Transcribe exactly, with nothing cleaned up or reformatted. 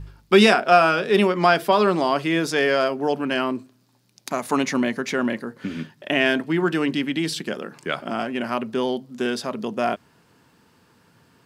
But yeah, uh, anyway, my father-in-law, he is a uh, world-renowned uh, furniture maker, chair maker, mm-hmm. and we were doing D V Ds together. Yeah. Uh, you know, how to build this, how to build that.